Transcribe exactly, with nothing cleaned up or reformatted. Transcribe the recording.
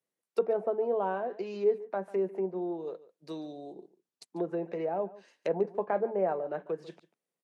Tô pensando em ir lá, e esse passeio, assim, do do Museu Imperial é muito focado nela, na coisa de